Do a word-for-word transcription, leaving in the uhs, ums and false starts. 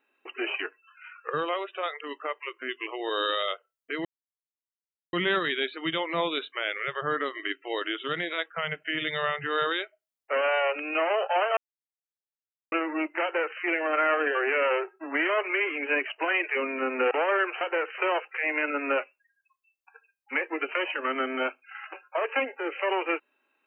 this year. Earl, I was talking to a couple of people who were, uh, they were, were leery. They said, we don't know this man. We never heard of him before. Is there any of that kind of feeling around your area? Uh, no, I, we've got that feeling around our area. We had meetings and explained to him, and the Barhams had that self came in and uh, met with the fishermen, and uh, I think the fellows that